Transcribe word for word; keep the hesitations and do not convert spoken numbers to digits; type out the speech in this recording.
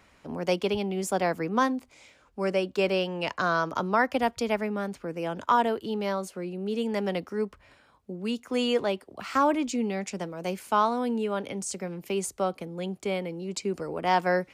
Were they getting a newsletter every month? Were they getting um, a market update every month? Were they on auto emails? Were you meeting them in a group weekly? Like, how did you nurture them? Are they following you on Instagram and Facebook and LinkedIn and YouTube or whatever?